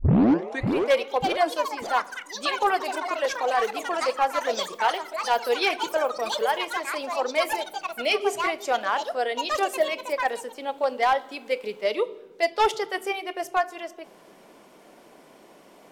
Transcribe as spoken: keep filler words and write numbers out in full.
Pe criterii, copii însoțiți, da. Dincolo de grupurile școlare, dincolo de cazurile medicale, datoria echipelor consulare este să informeze nediscreționar, fără nicio selecție care să țină cont de alt tip de criteriu, pe toți cetățenii de pe spațiul respectiv.